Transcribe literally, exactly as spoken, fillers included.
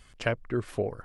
Chapter four.